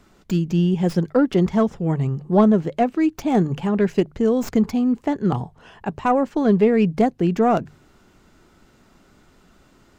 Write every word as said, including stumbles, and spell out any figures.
D D has an urgent health warning. One of every ten counterfeit pills contain fentanyl, a powerful and very deadly drug.